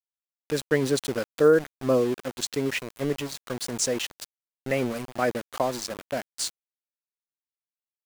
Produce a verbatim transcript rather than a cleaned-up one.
This brings us to the third mode of distinguishing images from sensations, namely by their causes and effects.